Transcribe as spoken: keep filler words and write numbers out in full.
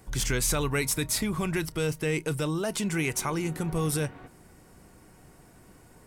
orchestra celebrates the two hundredth birthday of the legendary Italian composer